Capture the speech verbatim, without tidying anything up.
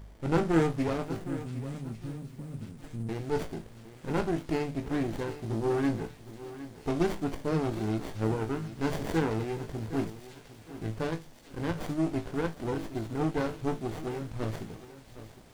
A number of the officers enlisted, and others gained degrees after the war ended. The list which follows is, however, necessarily incomplete. In fact, an absolutely correct list is no doubt hopelessly impossible.